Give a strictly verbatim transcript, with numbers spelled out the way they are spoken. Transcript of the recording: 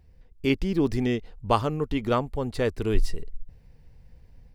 এটির অধীনে বাহান্নটি গ্রাম পঞ্চায়েত রয়েছে।